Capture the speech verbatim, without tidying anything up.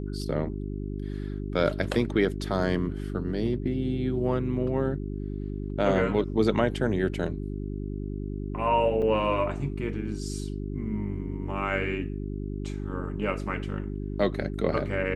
So, but I think we have time for maybe one more. Okay. Um, was it my turn or your turn? I'll, uh, I think it is my turn. Yeah, it's my turn. Okay, go ahead. Okay.